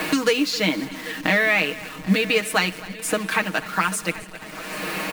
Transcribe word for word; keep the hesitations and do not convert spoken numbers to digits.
All right. Maybe it's like some kind of acrostic